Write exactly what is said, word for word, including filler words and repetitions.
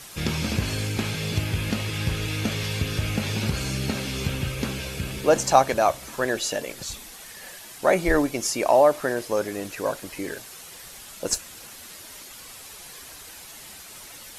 Let's talk about printer settings. Right here we can see all our printers loaded into our computer. Let's